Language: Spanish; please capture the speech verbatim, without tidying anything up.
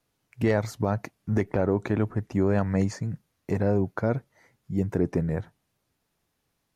Gernsback declaró que el objetivo de "Amazing" era educar y entretener.